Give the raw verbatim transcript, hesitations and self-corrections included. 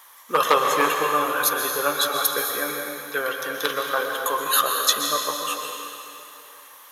Los reducidos pobladores del litoral se abastecían de vertientes locales: Cobija, Chimba, Paposo.